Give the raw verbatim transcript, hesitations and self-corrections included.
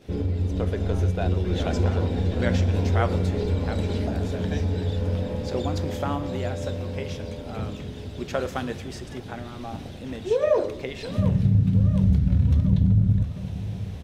It's perfect because it's the end of the shotgun. We're actually going to travel to, to capture the asset. Okay. So once we found the asset location, um, we try to find a three sixty panorama image of the location.